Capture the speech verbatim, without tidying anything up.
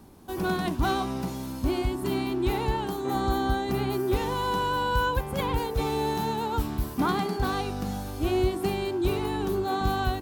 My hope is in you, Lord, in you, it's in you. My life is in you, Lord.